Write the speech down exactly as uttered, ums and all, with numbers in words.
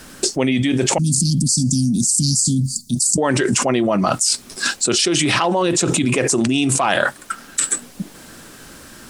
When you do the twenty-five percent down, it's faster. It's four hundred twenty-one months. So it shows you how long it took you to get to lean fire.